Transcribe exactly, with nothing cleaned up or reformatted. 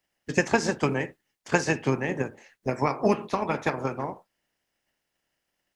J'étais très étonné, très étonné d'avoir autant d'intervenants